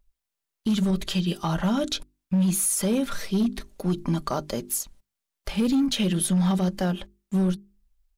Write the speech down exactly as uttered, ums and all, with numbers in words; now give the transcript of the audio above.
Իր ոտքերի առաջ մի սև խիտ կույտ նկատեց։ Թերին չէր ուզում հավատալ, որ